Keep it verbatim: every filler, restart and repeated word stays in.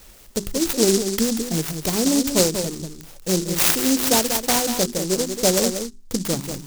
The policeman did as Diamond told him, and was soon satisfied that the little fellow could drive.